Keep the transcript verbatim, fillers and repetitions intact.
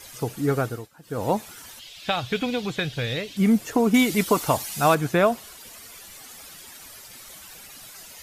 계속 이어가도록 하죠. 자, 교통정보센터의 임초희 리포터 나와주세요.